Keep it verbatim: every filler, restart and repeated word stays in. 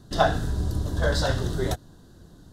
type of parasite we create.